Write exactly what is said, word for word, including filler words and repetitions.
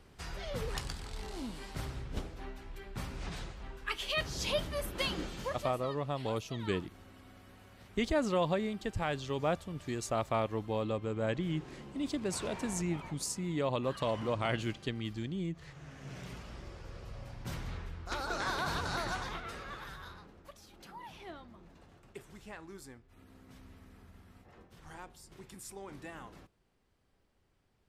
سفرها رو هم باشون برید. یکی از راه‌های این که تجربتون توی سفر رو بالا ببرید اینه که به صورت زیرپوستی یا حالا تابلو هر جور که میدونید